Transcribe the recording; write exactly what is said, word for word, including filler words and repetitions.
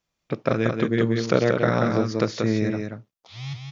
T'ha detto che devo stare a casa stasera.